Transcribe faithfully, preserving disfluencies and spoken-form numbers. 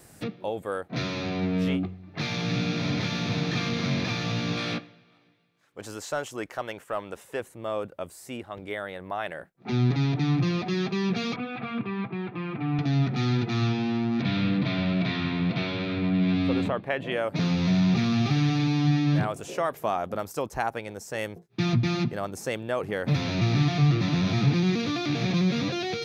over G, which is essentially coming from the fifth mode of C Hungarian minor. So this arpeggio now is a sharp five, but I'm still tapping in the same, you know, on the same note here.